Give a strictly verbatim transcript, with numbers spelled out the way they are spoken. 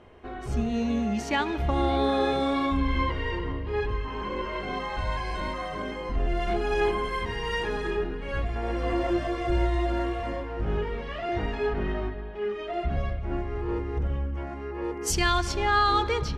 喜相逢，小小的桥。